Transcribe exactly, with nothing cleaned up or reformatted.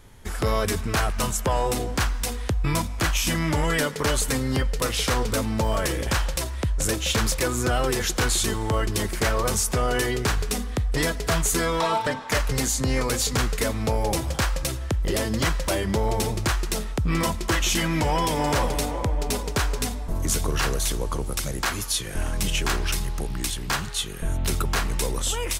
Ходит на танцпол, но почему я просто не пошел домой? Зачем сказал я, что сегодня холостой? Я танцевал так, как не снилось никому. Я не пойму, но почему? И закружилось все вокруг, как на репите. Ничего уже не помню, извините. Только помню голос.